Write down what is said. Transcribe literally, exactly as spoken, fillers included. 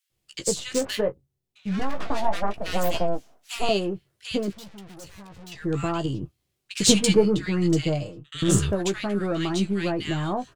It's, it's just, just that you want to find out what the hey, pay attention to what's happening to your body because you didn't during the day. And so we're trying to remind you right now